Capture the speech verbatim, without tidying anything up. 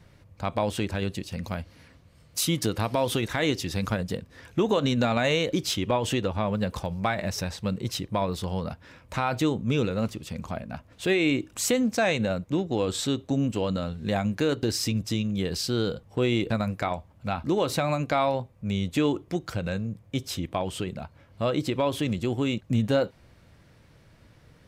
他报税他有九千块，妻子他报税他也有九千块的钱。如果你拿来一起报税的话，我们讲 combine assessment 一起报的时候呢，他就没有了那个九千块呢。所以现在呢，如果是工作呢，两个的薪金也是会相当高。那如果相当高，你就不可能一起报税的，然后一起报税你就会你的